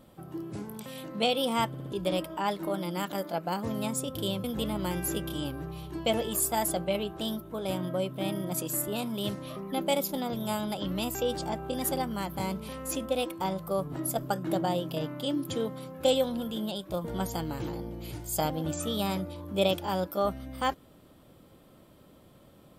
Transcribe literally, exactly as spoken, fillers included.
Very happy Direk Alco na nakatrabaho niya si Kim, hindi naman si Kim. Pero isa sa very thankful ay ang boyfriend na si Sian Lim na personal ngang na-message at pinasalamatan si Direk Alco sa paggabay kay Kim Chiu gayong hindi niya ito masamahan. Sabi ni Sian, Direk Alco, happy